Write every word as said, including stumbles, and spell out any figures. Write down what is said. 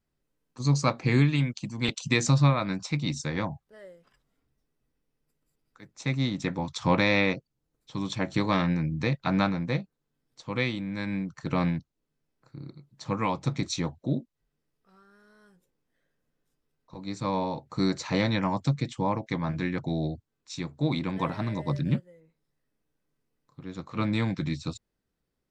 부속사 베를린 기둥의 기대 서서라는 책이 있어요. 네. 그 책이 이제 뭐 절에 저도 잘 기억 안 나는데 안 나는데 절에 있는 그런 그 절을 어떻게 지었고 아, 거기서 그 자연이랑 어떻게 조화롭게 만들려고 지었고 이런 걸 하는 거거든요. 네네네네. 그래서 그런 내용들이 있어서